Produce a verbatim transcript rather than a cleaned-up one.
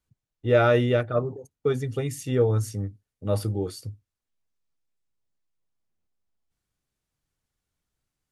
E aí acaba que as coisas influenciam, assim, o nosso gosto.